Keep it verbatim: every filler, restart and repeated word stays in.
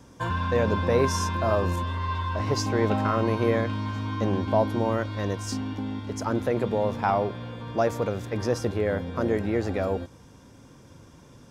They are the base of a history of economy here in Baltimore, and it's, it's unthinkable of how life would have existed here a hundred years ago.